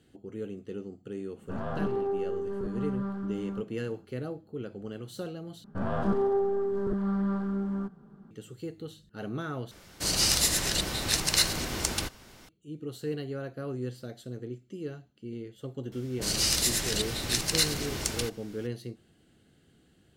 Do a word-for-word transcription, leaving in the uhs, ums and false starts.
ocurrió al interior de un predio forestal el día dos de febrero, de propiedad de Bosque Arauco, en la comuna de Los Álamos. De sujetos armados y proceden a llevar a cabo diversas acciones delictivas que son constituidas de incendio o con violencia